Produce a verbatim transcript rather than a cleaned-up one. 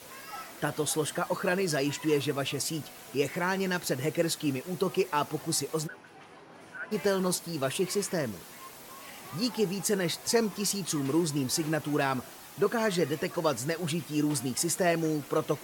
Tato složka ochrany zajišťuje, že vaše síť je chráněna před hackerskými útoky a pokusy o zranitelností vašich systémů. Díky více než třem tisícům různým signaturám dokáže detekovat zneužití různých systémů, protokolu